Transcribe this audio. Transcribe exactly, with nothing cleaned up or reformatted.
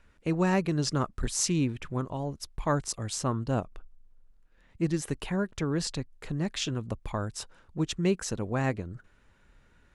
A wagon is not perceived when all its parts are summed up. It is the characteristic connection of the parts which makes it a wagon.